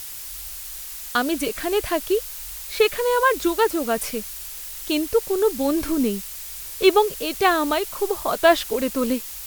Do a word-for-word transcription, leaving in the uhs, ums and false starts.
আমি যেখানে থাকি সেখানে আমার যোগাযোগ আছে, কিন্তু কোনও বন্ধু নেই এবং এটা আমায় খুব হতাশ করে তোলে।